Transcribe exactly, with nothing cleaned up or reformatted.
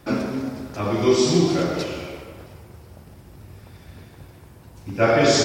aby go słuchać. I takie